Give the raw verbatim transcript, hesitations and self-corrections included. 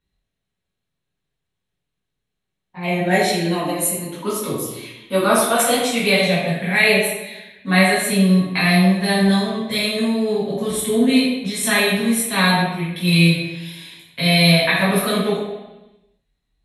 Ah, eu imagino, não, deve ser muito gostoso. Eu gosto bastante de viajar para praias, mas assim, ainda não tenho o costume de sair do estado, porque é, acaba ficando um pouco.